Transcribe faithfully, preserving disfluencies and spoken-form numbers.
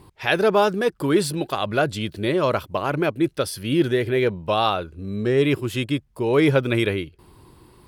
حیدرآباد میں کوئز مقابلہ جیتنے اور اخبار میں اپنی تصویر دیکھنے کے بعد میری خوشی کی کوئی حد نہیں رہی۔